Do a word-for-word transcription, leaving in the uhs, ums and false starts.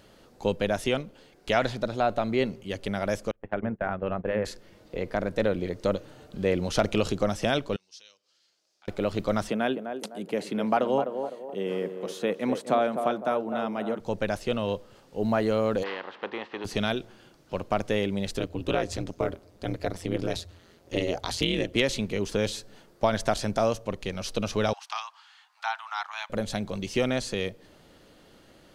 cooperación, que ahora se traslada también, y a quien agradezco especialmente a don Andrés eh, Carretero, el director del Museo Arqueológico Nacional, con el Museo Arqueológico Nacional, y que sin embargo eh, pues, eh, hemos echado en falta una mayor cooperación o, o un mayor eh, respeto institucional por parte del Ministerio de Cultura, y siento poder tener que recibirles eh, así, de pie, sin que ustedes puedan estar sentados, porque a nosotros nos hubiera gustado dar una rueda de prensa en condiciones, eh,